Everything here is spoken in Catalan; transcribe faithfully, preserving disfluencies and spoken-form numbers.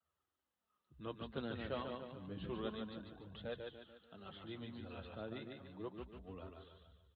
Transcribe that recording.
No obstant això, també s'organitzen concerts en els límits de l'estadi amb grups populars.